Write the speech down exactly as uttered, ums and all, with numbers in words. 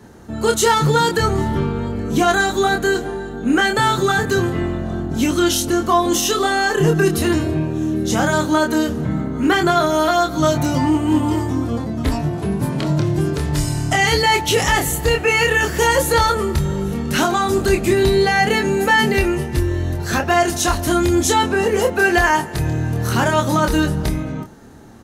Qucaqladım, yar ağladı, mən ağladım. Yığışdı qonşular bütün, car ağladı, mən ağladım. Elə ki əsti bir xəzan, talandı günlərim mənim. Xəbər çatınca bülbülə xar ağladı,